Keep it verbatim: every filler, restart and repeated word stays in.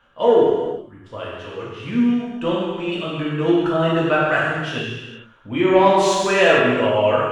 Oh, replied George, you don't be under no kind of apprehension. We're all square, we are.